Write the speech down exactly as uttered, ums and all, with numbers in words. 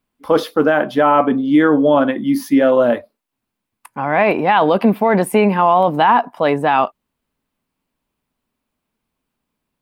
push for that job in year one at U C L A. All right. Yeah. Looking forward to seeing how all of that plays out.